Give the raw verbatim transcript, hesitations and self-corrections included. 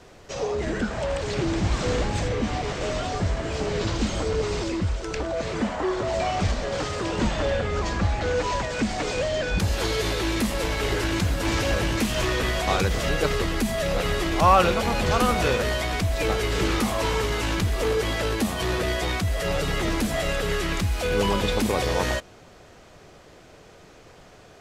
아 레드 생겼어. 아 레드 파트 잘하는데. 이거 먼저 잡으러 가자. 와봐.